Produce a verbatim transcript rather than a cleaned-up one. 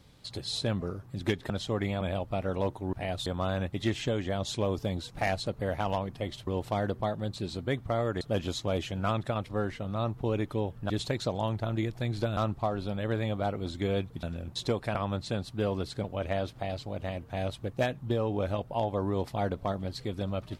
It's December. It's good kind of sorting out and help out our local pass of mine. It just shows you how slow things pass up there, how long it takes to rule fire departments. It's a big priority. Legislation, non-controversial, non-political. It just takes a long time to get things done. Non-partisan. Everything about it was good. And still kind of common sense bill that's going what has passed, what had passed. But that bill will help all of our rural fire departments, give them up to